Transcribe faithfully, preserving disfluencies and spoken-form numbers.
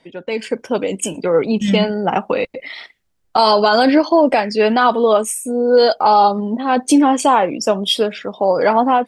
就 day trip 特别近，就是一天来回。呃，完了之后感觉那不勒斯，嗯，它经常下雨，在我们去的时候，然后它